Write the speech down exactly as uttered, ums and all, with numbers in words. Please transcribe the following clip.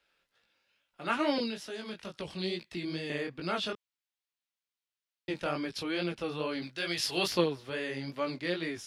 אנחנו נסיים את התוכנית עם בנה של המצוינת הזו, עם דמיס רוסוס ועם ונגליס.